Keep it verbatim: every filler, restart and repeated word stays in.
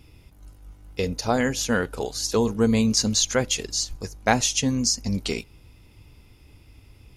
The entire circle still remains some stretches with bastions and gates.